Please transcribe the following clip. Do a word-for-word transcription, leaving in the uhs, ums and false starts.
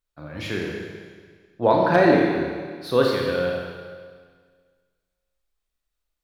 可能是王开柳所写的